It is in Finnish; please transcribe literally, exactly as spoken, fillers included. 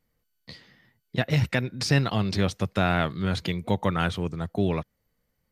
Ja ehkä sen ansiosta tämä myöskin kokonaisuutena kuulostaa